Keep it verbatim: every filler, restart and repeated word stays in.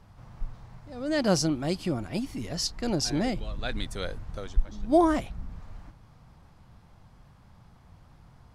Yeah, well, that doesn't make you an atheist. Goodness I, me. Well, it led me to it. That was your question. Why?